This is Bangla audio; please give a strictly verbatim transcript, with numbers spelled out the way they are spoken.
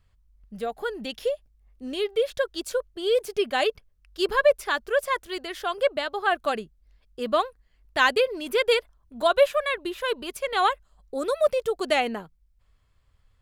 যখন দেখি নির্দিষ্ট কিছু পিএইচডি গাইড কীভাবে ছাত্রছাত্রীদের সঙ্গে ব্যবহার করে এবং তাদের নিজেদের গবেষণার বিষয় বেছে নেওয়ার অনুমতিটুকু দেয় না!